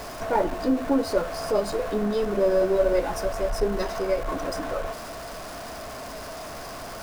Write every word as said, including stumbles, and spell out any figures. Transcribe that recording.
Hall, impulsor, socio y miembro de honor de la Asociación Gallega de Compositores.